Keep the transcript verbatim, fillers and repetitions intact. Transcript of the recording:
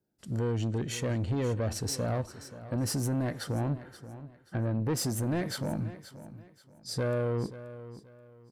version that it's showing here of S S L, and this is the next one, and then this is the next one. So